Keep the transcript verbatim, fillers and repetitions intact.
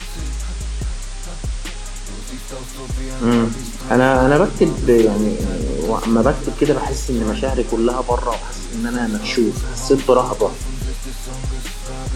امم انا انا بكتب يعني، واما بكتب كده بحس ان مشاعري كلها بره، وحاسس ان انا مكشوف، حسيت برهبه.